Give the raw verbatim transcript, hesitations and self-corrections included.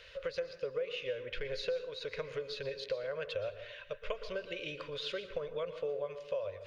represents the ratio between a circle's circumference and its diameter, approximately equals three point one four one five.